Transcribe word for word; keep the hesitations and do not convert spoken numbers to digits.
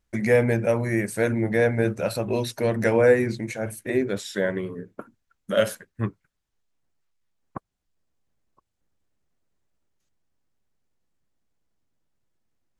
جامد أوي، فيلم جامد، أخد أوسكار جوايز مش عارف إيه، بس يعني ده آخر.